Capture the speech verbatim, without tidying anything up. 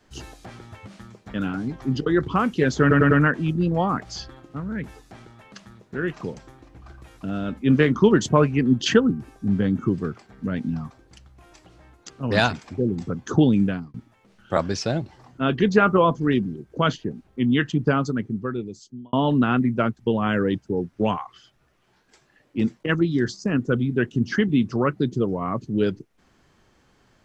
and I enjoy your podcast on our evening walks. All right. Very cool. Uh, in Vancouver, it's probably getting chilly in Vancouver right now. Oh, yeah. Chilly, but cooling down. Probably so. Uh, good job to all three of you. Question. In year two thousand, I converted a small non-deductible I R A to a Roth. In every year since, I've either contributed directly to the Roth with